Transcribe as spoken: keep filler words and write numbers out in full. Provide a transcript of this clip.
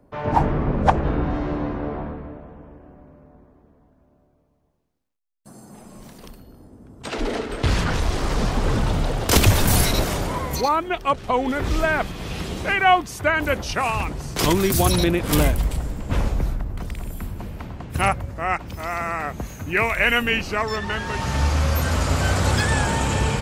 One opponent left. They don't stand a chance. Only one minute left. Ha ha ha! Your enemy shall remember you.